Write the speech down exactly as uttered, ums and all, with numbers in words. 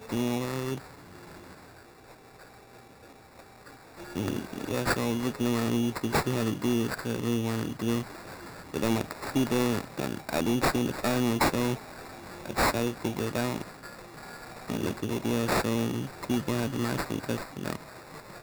And that's why I was looking around YouTube to see how to do this, because I really wanted to do. But on my computer, and I didn't see the final, so I decided to figure it out. And look at the video, so people have the nice thing, test it out.